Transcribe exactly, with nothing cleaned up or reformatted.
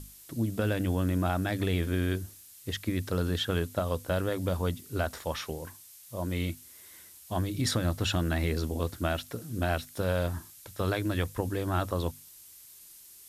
úgy belenyúlni már meglévő és kivitelezés előtt álló tervekbe, hogy lett fasor, ami, ami iszonyatosan nehéz volt, mert, mert tehát a legnagyobb problémát azok